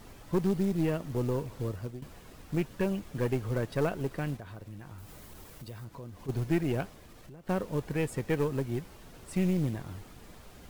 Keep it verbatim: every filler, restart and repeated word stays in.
ᱦᱩᱫᱦᱩᱫᱤ ᱨᱮᱭᱟᱜ ᱵᱚᱞᱚ ᱦᱚᱨ ᱦᱟᱹᱵᱤᱡ ᱢᱤᱫᱴᱟᱝ ᱜᱟᱹᱰᱤ ᱜᱷᱚᱲᱟ ᱪᱟᱞᱟᱜ ᱞᱮᱠᱟᱱ ᱰᱟᱦᱟᱨ ᱢᱮᱱᱟᱜᱼᱟ, ᱡᱟᱦᱟᱸ ᱠᱷᱚᱱ ᱦᱩᱫᱦᱩᱫᱤ ᱨᱮᱭᱟᱜ ᱞᱟᱛᱟᱨ ᱚᱛᱨᱮ ᱥᱮᱴᱮᱨᱚᱜ ᱞᱟᱹᱜᱤᱫ ᱥᱤᱬᱤ ᱢᱮᱱᱟᱜᱼᱟ ᱾